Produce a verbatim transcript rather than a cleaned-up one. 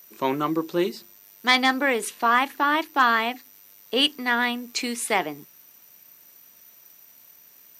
Phone number, please? My number is five five five, eight nine two seven.